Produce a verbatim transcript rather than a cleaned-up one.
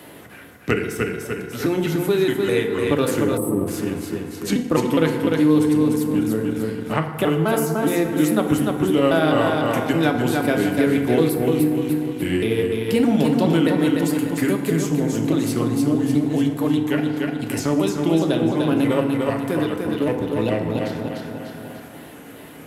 Según yo fue de... Perdón, sí, sí, sí. Por ejecutivos, que además es una persona que tiene la música de Gary Goldsmith. Tiene un montón de elementos que creo que en su momento le hicieron muy icónica y que se ha vuelto de alguna manera parte de la cultura popular.